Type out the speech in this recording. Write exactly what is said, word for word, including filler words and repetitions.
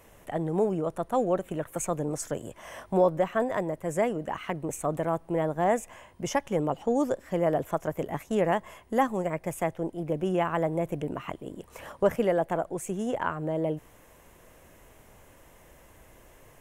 النمو والتطور في الاقتصاد المصري، موضحا أن تزايد حجم الصادرات من الغاز بشكل ملحوظ خلال الفترة الأخيرة له انعكاسات إيجابية على الناتج المحلي. وخلال ترأسه أعمال